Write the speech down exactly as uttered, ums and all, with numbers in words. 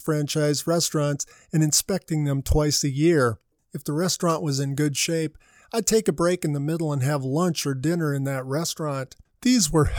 franchise restaurants and inspecting them twice a year. If the restaurant was in good shape, I'd take a break in the middle and have lunch or dinner in that restaurant. These were